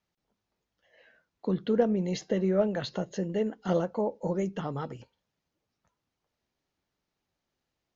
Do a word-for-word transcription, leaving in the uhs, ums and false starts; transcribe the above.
Kultura ministerioan gastatzen den halako hogeita hamabi.